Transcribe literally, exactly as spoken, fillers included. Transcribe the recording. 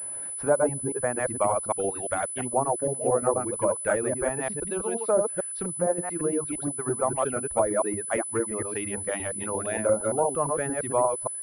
So that means that fantasy basketball is back in one form or another. We've got daily fantasy, but there's also some fantasy leagues with the resumption of play of these eight regular season games in Orlando. And Locked On Fantasy Basketball